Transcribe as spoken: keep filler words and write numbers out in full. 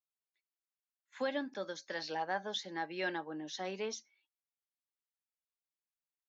Fueron todos trasladados en avión a Buenos Aires